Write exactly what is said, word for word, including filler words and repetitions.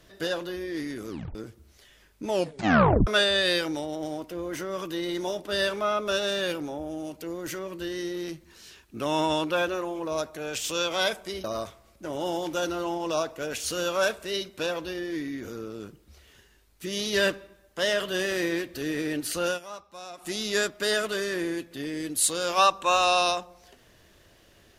perdu. Mon père, ma mère m'ont toujours dit, mon père, ma mère m'ont toujours dit, donne-nous-la que je serai fille, donne-nous-la que je serai fille perdue. Fille perdue, tu ne seras pas, fille perdue, tu ne seras pas.